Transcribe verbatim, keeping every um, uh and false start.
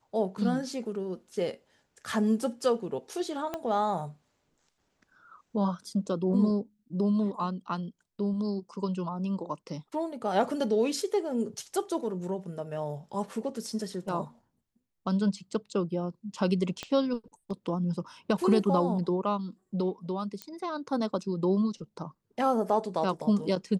어, 그런 응. 식으로 이제 간접적으로 푸시를 하는 거야. 와, 진짜 응. 너무, 너무 안, 안, 너무 그건 좀 아닌 것 같아. 그러니까. 야, 근데 너희 시댁은 직접적으로 물어본다며. 아, 그것도 진짜 야, 싫다. 완전 직접적이야. 자기들이 키워줄 것도 아니면서. 야, 그래도 나 오늘 그니까. 너랑, 너, 너한테 신세 한탄 해가지고 너무 좋다. 야, 나도, 야, 나도, 공, 야, 나도. 드,